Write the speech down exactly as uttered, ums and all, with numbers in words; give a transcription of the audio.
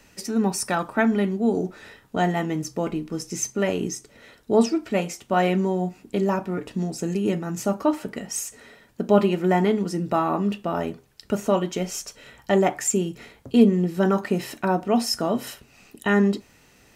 to the Moscow Kremlin wall, where Lenin's body was displayed, was replaced by a more elaborate mausoleum and sarcophagus. The body of Lenin was embalmed by pathologist Alexei Ivanokov Abroskov, and